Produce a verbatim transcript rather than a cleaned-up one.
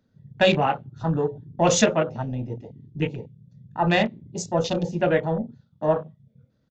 कई बार हम लोग पोस्चर पर ध्यान नहीं देते। देखिए अब मैं इस पोस्चर में सीधा बैठा हूं और